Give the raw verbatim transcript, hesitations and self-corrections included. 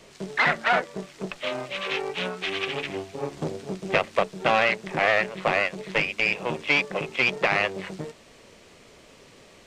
Jump up nine, ten, fancy the hoochie coochie dance.